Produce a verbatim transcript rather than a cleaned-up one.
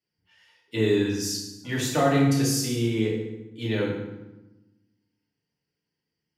is you're starting to see, you know